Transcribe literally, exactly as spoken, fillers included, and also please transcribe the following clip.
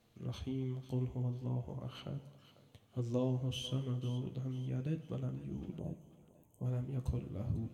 رحيم قل هو الله أحد الله الصمد لم يلد ولم يولد ولم يكن له